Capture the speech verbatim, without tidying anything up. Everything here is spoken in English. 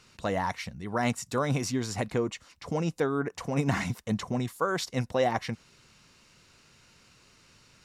play action. They ranked during his years as head coach twenty-third, twenty-ninth, and twenty-first in play action.